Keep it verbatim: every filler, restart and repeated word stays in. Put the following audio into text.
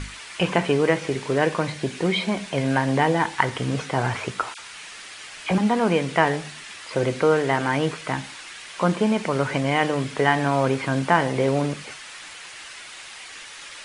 Esta figura circular constituye el mandala alquimista básico. El mandala oriental, sobre todo el lamaísta, contiene por lo general un plano horizontal de un